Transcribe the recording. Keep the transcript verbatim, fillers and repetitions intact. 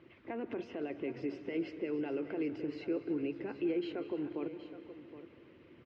Cada parcel·la que existeix té una localització única i això comporta